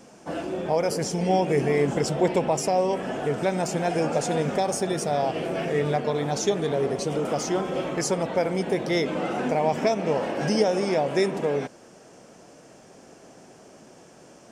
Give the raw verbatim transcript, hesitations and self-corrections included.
Ahora se sumó desde el presupuesto pasado el Plan Nacional de Educación en Cárceles a, en la coordinación de la Dirección de Educación. Eso nos permite que, trabajando día a día dentro del